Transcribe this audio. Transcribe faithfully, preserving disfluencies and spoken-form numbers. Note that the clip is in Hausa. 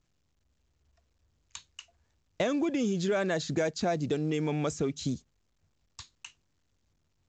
‘Yan gudun hijira na shiga Chadi don neman masauki.